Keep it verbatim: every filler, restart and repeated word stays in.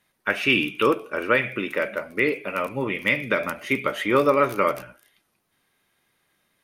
Així i tot, es va implicar també en el moviment d'emancipació de les dones.